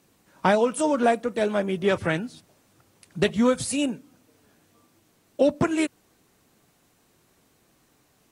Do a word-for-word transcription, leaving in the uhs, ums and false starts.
I also would like to tell my media friends that you have seen openly